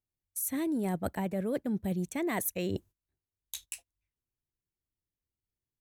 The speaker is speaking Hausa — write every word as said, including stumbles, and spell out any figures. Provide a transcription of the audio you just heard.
Saniya baƙa da roɗin fari tana tsaye.